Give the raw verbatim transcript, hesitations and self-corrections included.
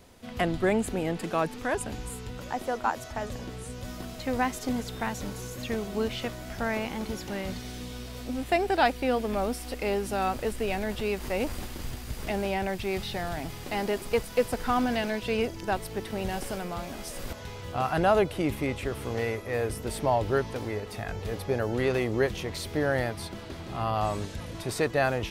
and brings me into God's presence. I feel God's presence. To rest in His presence through worship, prayer, and His Word. The thing that I feel the most is, uh, is the energy of faith and the energy of sharing. And it's, it's, it's a common energy that's between us and among us. Uh, another key feature for me is the small group that we attend. It's been a really rich experience um, to sit down and